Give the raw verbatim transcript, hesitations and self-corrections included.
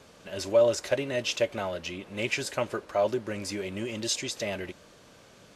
As well as cutting-edge technology, Nature's Comfort proudly brings you a new industry standard